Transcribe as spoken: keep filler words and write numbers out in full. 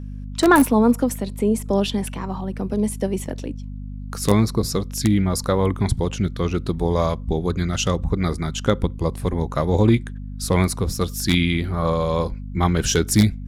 Čo má Slovensko v srdci spoločné s Kávaholikom? Poďme si to vysvetliť. Slovensko v srdci má s Kávaholikom spoločné to, že to bola pôvodne naša obchodná značka pod platformou Kávaholik. Slovensko v srdci uh, máme všetci,